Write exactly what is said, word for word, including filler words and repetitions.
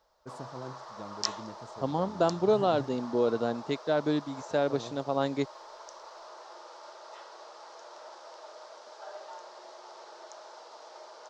falan çıkacağım böyle bir nefes alacağım. Tamam ben buralardayım bu arada. Hani tekrar böyle bilgisayar tamam. başına falan geç.